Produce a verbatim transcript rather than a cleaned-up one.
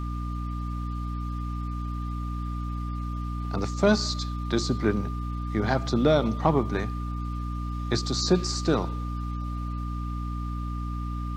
And the first discipline you have to learn probably is to sit still.